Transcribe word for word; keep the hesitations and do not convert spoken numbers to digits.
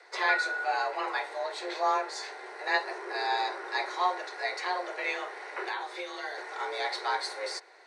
Tags of uh, one of my forestry vlogs, and that uh, I called the I titled the video Battlefielder on the Xbox three sixty.